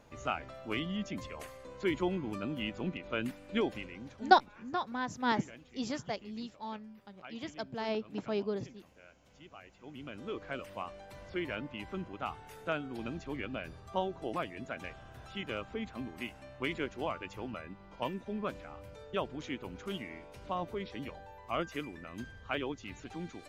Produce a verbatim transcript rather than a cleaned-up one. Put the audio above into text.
比赛唯一进球。最终鲁能以总比分六比零冲。Not not mask mask. It's just like leave on. You just apply before you go to sleep. 几百球迷们乐开了花。虽然比分不大，但鲁能球员们，包括外援在内，踢得非常努力，围着卓尔的球门狂轰乱炸。要不是董春雨发挥神勇，而且鲁能还有几次中柱，